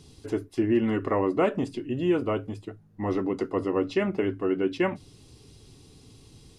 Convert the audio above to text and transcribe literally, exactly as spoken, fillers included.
з цивільною правоздатністю і дієздатністю, може бути позивачем та відповідачем